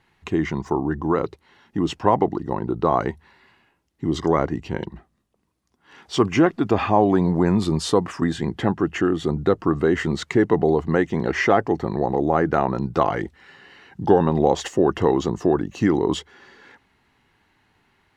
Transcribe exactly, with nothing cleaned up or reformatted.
occasion for regret. He was probably going to die. He was glad he came. Subjected to howling winds and sub-freezing temperatures and deprivations capable of making a Shackleton want to lie down and die, Gorman lost four toes and forty kilos.